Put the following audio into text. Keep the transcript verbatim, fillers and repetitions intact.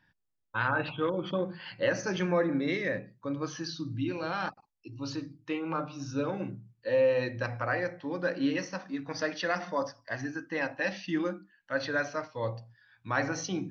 Ah, show, show. Essa de uma hora e meia, quando você subir lá, você tem uma visão é, da praia toda e essa e consegue tirar foto. Às vezes tem até fila para tirar essa foto. Mas assim,